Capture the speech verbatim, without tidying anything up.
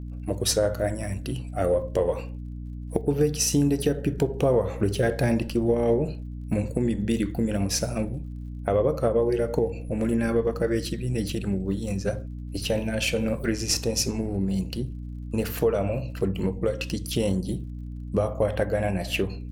mu kusaakaanya nti our power. Okuva ekisinde kya People Power lwe kyatandikibwawo mu nkumi bbiri kkumi na musanvu, ababaka abawerako omuli n'ababaka b'ekibiina ekiri mu buyinza ekya National Resistance Movement ne Forum for Democratic Change bakwatagana nakyo.